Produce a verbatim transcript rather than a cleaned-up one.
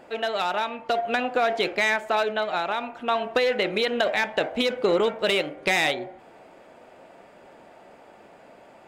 នៅអារម្មណ៍ទុកហ្នឹងក៏ជាការសោយនៅអារម្មណ៍ក្នុងពេលដែលមាននៅអត្តភាពcủaរូបរាងកាយ